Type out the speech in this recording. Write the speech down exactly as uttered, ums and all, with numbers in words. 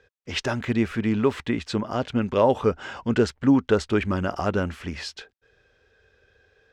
Ich danke dir für die Luft, die ich zum Atmen brauche, und das Blut, das durch meine Adern fließt.